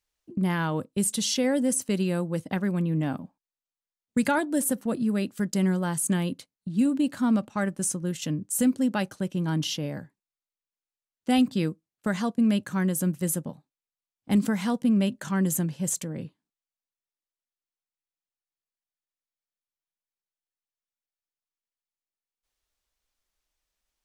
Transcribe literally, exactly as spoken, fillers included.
now is to share this video with everyone you know. Regardless of what you ate for dinner last night, you become a part of the solution simply by clicking on share. Thank you for helping make carnism visible and for helping make carnism history.